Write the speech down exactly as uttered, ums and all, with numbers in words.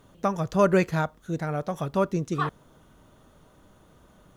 ต้องขอโทษด้วยครับคือทางเราต้องขอโทษจริงๆ